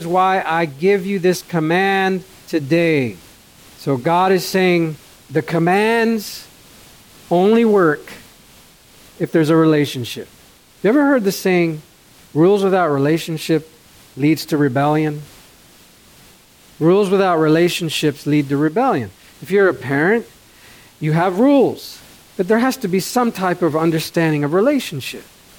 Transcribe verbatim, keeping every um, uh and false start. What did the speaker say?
why I give you this command today. So God is saying the commands only work if there's a relationship. You ever heard the saying, rules without relationship leads to rebellion? Rules without relationships lead to rebellion. If you're a parent, you have rules, but there has to be some type of understanding of relationship.